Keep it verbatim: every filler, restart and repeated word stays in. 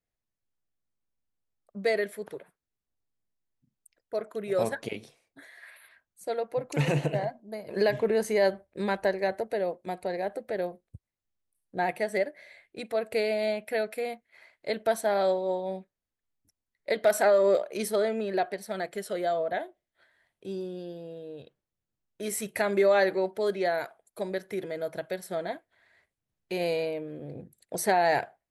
ver el futuro. Por curiosa, Ok. solo por curiosidad. me- La curiosidad mata al gato, pero mató al gato, pero nada que hacer. Y porque creo que el pasado, el pasado hizo de mí la persona que soy ahora. Y, y si cambio algo, podría convertirme en otra persona. Em, o sea.